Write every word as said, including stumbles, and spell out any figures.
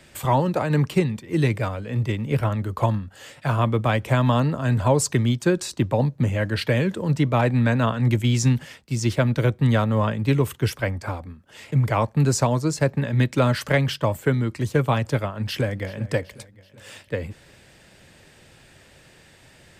Frau und einem Kind illegal in den Iran gekommen. Er habe bei Kerman ein Haus gemietet, die Bomben hergestellt und die beiden Männer angewiesen, die sich am dritten Januar in die Luft gesprengt haben. Im Garten des Hauses hätten Ermittler Sprengstoff für mögliche weitere Anschläge entdeckt. Der